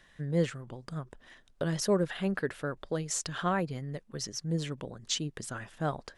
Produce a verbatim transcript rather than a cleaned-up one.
a miserable dump, but I sort of hankered for a place to hide in that was as miserable and cheap as I felt.